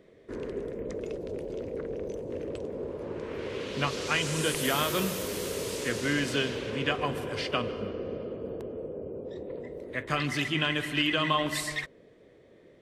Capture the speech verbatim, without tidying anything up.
Nach hundert Jahren ist der Böse wieder auferstanden. Er kann sich in eine Fledermaus